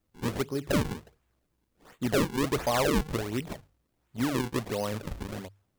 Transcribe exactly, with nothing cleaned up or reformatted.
typically present. You don't need to follow a creed. You need to join a family.